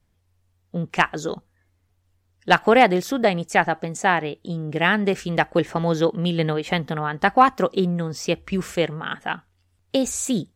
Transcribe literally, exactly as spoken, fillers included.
Un caso. La Corea del Sud ha iniziato a pensare in grande fin da quel famoso millenovecentonovantaquattro e non si è più fermata. E sì,